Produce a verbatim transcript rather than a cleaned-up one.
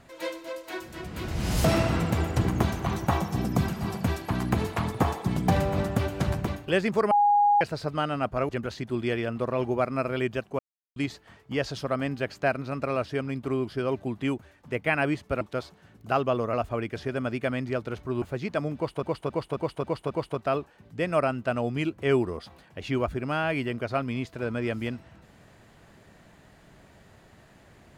Les informacions aquesta setmana han aparegut. Per exemple, cito el diari d'Andorra, el govern ha realitzat quatre estudis i assessoraments externs en relació amb la introducció del cultiu de cànnabis per a productes d'alt valor a la fabricació de medicaments i altres productes, afegit amb un cost, cost, cost, cost, cost, cost total de noranta-nou mil euros. Així ho va afirmar Guillem Casal, ministre de Medi Ambient,